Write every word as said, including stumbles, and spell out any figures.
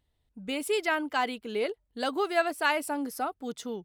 बेसी जानकारीक लेल लघु व्यवसाय सङ्घ सँ पूछू।